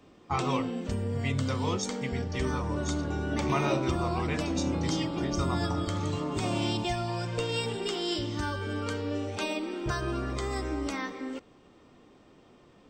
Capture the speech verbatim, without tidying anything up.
Ador, vint d'agost i vint-i-u d'agost. Mare de Déu de Loreto, Santíssim Crist de la Pau.